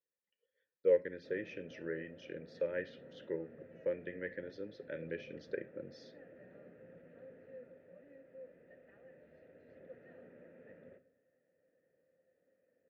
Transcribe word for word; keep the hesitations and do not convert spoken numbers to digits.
The organizations range in size, scope, funding mechanisms, and mission statements.